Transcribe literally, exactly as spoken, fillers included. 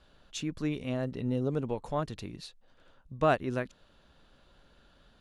cheaply and in illimitable quantities. But elect